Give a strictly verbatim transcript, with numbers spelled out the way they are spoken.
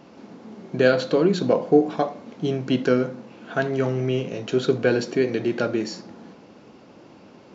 There Are stories about Ho Hak Ean Peter Han Yong May and Joseph Balestier in The Database